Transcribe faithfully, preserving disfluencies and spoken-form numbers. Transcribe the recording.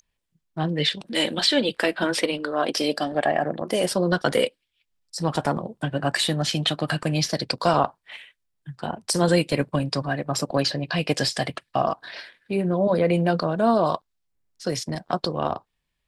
なんでしょうね。まあ、週にいっかいカウンセリングがいちじかんぐらいあるので、その中で、その方のなんか学習の進捗を確認したりとか、なんかつまずいてるポイントがあればそこを一緒に解決したりとか、いうのをやりながら、そうですね。あとは、